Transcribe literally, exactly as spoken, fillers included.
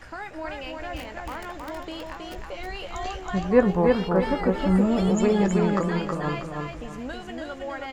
Сбербокс, скажи, почему вы не